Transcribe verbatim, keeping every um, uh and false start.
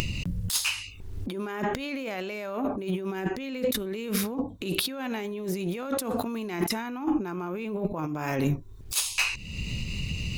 Jumapili ya leo ni Jumapili tulivu ikiwa na nyuzi joto kumi na tano na mawingu kwa mbali.